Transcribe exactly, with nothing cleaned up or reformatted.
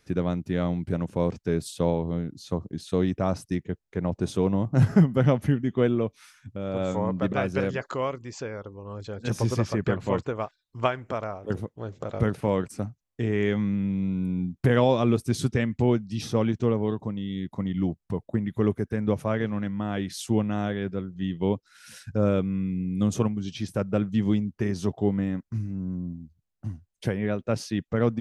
davanti a un pianoforte so, so, so i tasti che, che note sono, però più di quello uh, for- di base... per gli accordi servono, cioè c'è eh, poco sì, da sì, fare, il pianoforte va, va imparato, per, for- va imparato per forza. E, um, però allo stesso tempo di solito lavoro con i, con i loop, quindi quello che tendo a fare non è mai suonare dal vivo. Um, non sono musicista dal vivo inteso come... Um, cioè in realtà sì, però